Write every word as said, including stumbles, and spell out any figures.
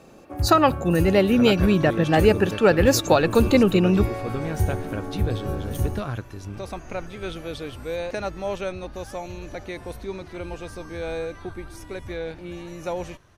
Sono alcune delle linee guida per la riapertura delle scuole contenute in un documento. To są prawdziwe żywe rzeźby. Te nad morzem, no to są takie kostiumy, które może sobie kupić w sklepie i założyć.